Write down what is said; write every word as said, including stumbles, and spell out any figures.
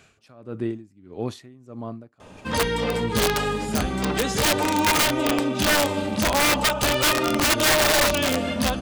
çağda değiliz gibi. O şeyin zamanında kalmış. Sen